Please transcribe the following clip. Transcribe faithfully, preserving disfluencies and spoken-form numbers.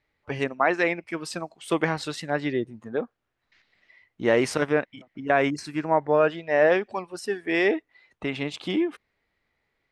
perdendo mais ainda porque você não soube raciocinar direito, entendeu? E aí, só vira- e, e aí isso vira uma bola de neve quando você vê, tem gente que